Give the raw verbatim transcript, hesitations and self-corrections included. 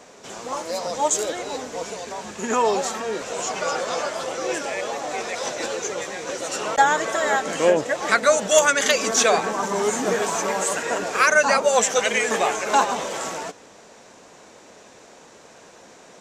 حقا با همه خیلی چا هر رو لبا عاشق داریم با